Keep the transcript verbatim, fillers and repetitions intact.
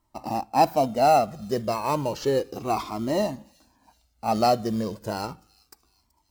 אף אגב דבעה משה רחמה עלה דמילתא,